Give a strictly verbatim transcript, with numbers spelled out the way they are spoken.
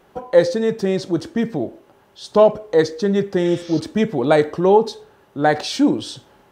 exchanging things with people. Stop exchanging things with people, like clothes, like shoes.